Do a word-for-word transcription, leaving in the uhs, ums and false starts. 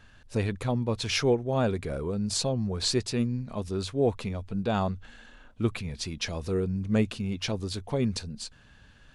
They had come but a short while ago, and some were sitting, others walking up and down, looking at each other and making each other's acquaintance.